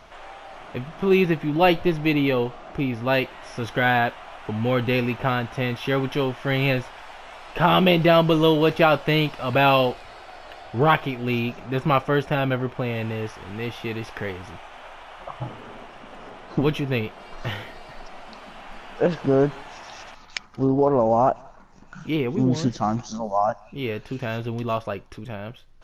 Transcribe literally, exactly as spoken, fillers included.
If, please, if you like this video, please like, subscribe for more daily content. Share with your friends. Comment down below what y'all think about Rocket League. This is my first time ever playing this, and this shit is crazy. What you think? It's good. We won a lot. Yeah, we, we won two times a lot. Yeah, two times, and we lost like two times.